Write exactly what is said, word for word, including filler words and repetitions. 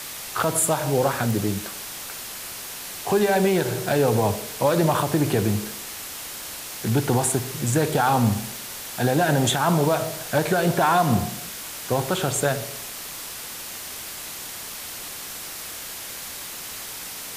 خد صاحبه وراح عند بنته. خد يا امير. ايوه يا بابا. اقعدي مع خطيبك يا بنت. البنت بصت، ازيك يا عمو؟ قال لها لا انا مش عمو بقى. قالت له انت عمو. تلتاشر سنة.